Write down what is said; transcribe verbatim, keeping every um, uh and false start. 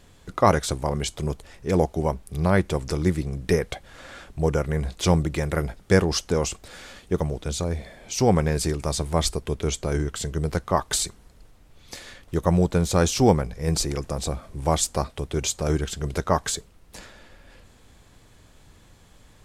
kahdeksan valmistunut elokuva Night of the Living Dead, modernin zombigenren perusteos, joka muuten sai Suomen ensi-iltansa vasta tuhatyhdeksänsataayhdeksänkymmentäkaksi. Joka muuten sai Suomen ensi-iltansa vasta tuhatyhdeksänsataayhdeksänkymmentäkaksi.